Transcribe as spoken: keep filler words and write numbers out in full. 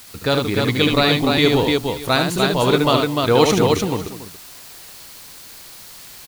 വിരമിക്കൽ പ്രായം കൂട്ടിയപ്പോ ഫ്രാൻസിലെ പൗരന്മാർ രോഷം രോഷം കൊണ്ടു.